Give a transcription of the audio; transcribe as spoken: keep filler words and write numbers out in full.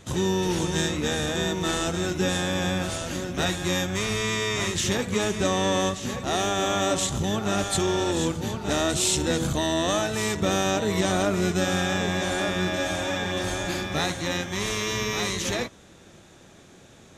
خونه مرده مگه میشه گدا از خونتون دست خالی برگرده؟ مگه میشه